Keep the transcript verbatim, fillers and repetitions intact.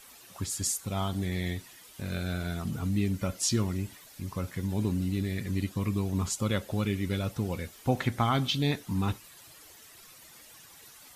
queste strane eh, ambientazioni, in qualche modo mi viene, mi ricordo una storia a cuore rivelatore, poche pagine ma